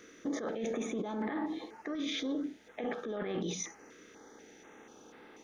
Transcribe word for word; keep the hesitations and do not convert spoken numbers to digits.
estis sidanta, tuj ŝi ekploregis.